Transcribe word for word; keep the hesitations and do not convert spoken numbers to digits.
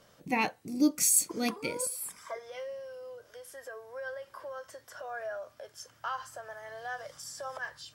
that looks like this. Hello, this is a really cool tutorial. It's awesome and I love it so much.